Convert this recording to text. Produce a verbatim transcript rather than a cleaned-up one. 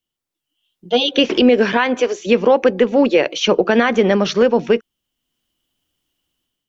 Деяких іммігрантів з Європи дивує, що у Канаді неможливо виконати